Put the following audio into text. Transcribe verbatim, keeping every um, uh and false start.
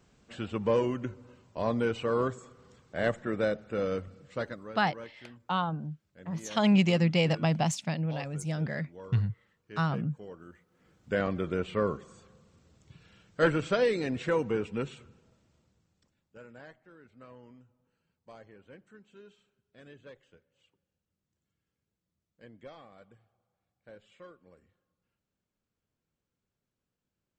His abode on this earth after that uh, second resurrection. But um, I was telling you the other day that my best friend when I was younger, mm-hmm. his um, headquarters down to this earth. There's a saying in show business that an actor is known by his entrances and his exits. And God has certainly